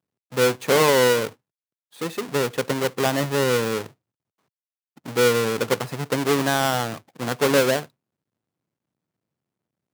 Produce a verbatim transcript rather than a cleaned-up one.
De hecho, sí, sí, de hecho tengo planes de, de lo que pasa es que tengo una, una colega